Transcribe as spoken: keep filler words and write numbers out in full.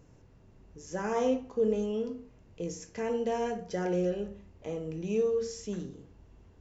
Zai Kuning Iskandar Jalil and Liu Si